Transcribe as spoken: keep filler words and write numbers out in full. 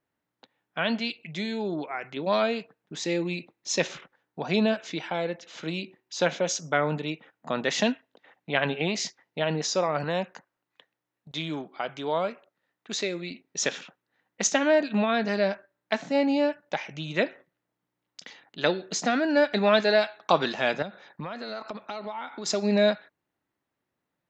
عندي ديو عندي y تساوي صفر، وهنا في حالة free surface boundary condition. يعني ايش؟ يعني السرعة هناك ديو على دي واي تساوي صفر. استعمال المعادلة الثانية تحديدا، لو استعملنا المعادلة قبل هذا، المعادلة رقم أربعة وسوينا